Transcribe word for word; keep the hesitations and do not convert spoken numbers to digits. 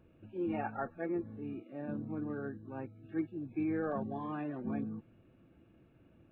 looking at our pregnancy uh, when we're like drinking beer or wine or when